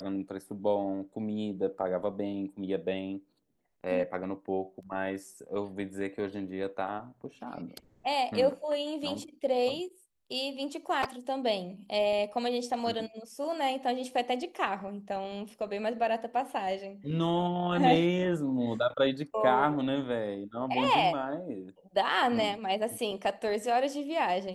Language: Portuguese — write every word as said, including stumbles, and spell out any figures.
Era num preço bom, comida, pagava bem, comia bem, é, pagando pouco, mas eu ouvi dizer que hoje em dia tá puxado. É, eu Hum, fui em não? vinte e três e vinte e quatro também. É, como a gente tá morando no sul, né? Então a gente foi até de carro, então ficou bem mais barata a passagem. Não, é mesmo. Dá pra ir de Foi. carro, né, velho? Não, bom É, demais. dá, né? Hum. Mas assim, quatorze horas de viagem.